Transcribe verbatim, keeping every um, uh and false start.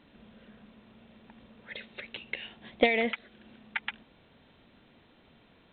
Where'd it freaking go? There it is.